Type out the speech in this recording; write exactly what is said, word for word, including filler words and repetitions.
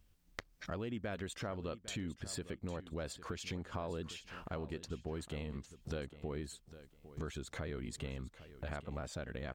Our Lady Badgers traveled up to Pacific Northwest Christian College. I will get to the boys game, the boys versus Coyotes game that happened last Saturday